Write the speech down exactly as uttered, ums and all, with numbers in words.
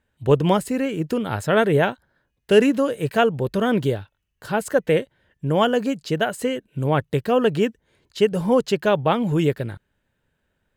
ᱵᱚᱫᱢᱟᱥᱤ ᱨᱮ ᱤᱛᱩᱱ ᱟᱥᱲᱟ ᱨᱮᱭᱟᱜ ᱛᱟᱹᱨᱤ ᱫᱚ ᱮᱠᱟᱞ ᱵᱚᱛᱚᱨᱟᱱ ᱜᱮᱭᱟ, ᱠᱷᱟᱥ ᱠᱟᱛᱮ ᱱᱚᱶᱟ ᱞᱟᱹᱜᱤᱫ ᱪᱮᱫᱟᱜ ᱥᱮ ᱱᱚᱶᱟ ᱴᱮᱠᱟᱣ ᱞᱟᱹᱜᱤᱫ ᱪᱮᱫ ᱦᱚᱸ ᱪᱮᱠᱟ ᱵᱟᱝ ᱦᱩᱭ ᱟᱠᱟᱱᱟ ᱾